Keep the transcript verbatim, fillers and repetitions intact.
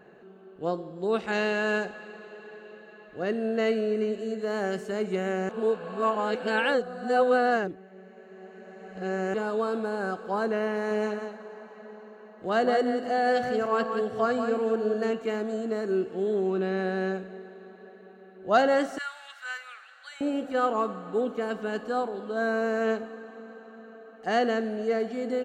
والضحى والليل إذا سجى مبرك عدنوام وما قلى وللآخرة خير لك من الأولى ولسوف يعطيك ربك فترضى ألم يجدك